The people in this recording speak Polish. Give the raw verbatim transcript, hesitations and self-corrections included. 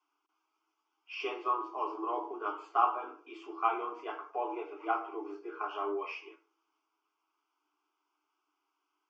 Siedząc o zmroku nad stawem i słuchając, jak powiew wiatru wzdycha żałośnie.